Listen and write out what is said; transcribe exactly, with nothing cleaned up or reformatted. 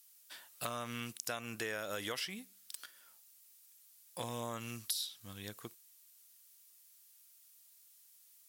Ähm, dann der äh, Yoshi. Und Maria guckt.